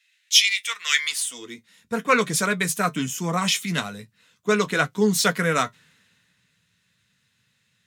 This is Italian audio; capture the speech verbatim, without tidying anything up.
Cini tornò in Missouri per quello che sarebbe stato il suo rush finale, quello che la consacrerà